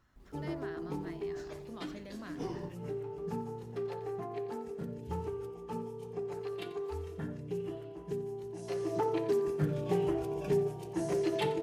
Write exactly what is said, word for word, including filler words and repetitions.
เพิ่งได้หมามาใหม่อะค่ะคุณหมอเคยเลี้ยงหมา